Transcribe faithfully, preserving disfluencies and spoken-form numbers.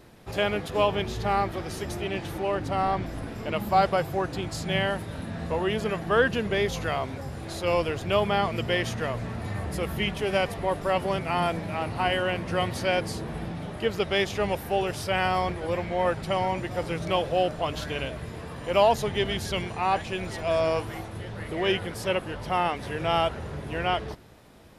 ten and twelve inch toms with a sixteen inch floor tom and a five by fourteen snare, but we're using a virgin bass drum, so there's no mount in the bass drum. It's a feature that's more prevalent on, on higher end drum sets. Gives the bass drum a fuller sound, a little more tone because there's no hole punched in it. It also gives you some options of the way you can set up your toms. You're not, you're not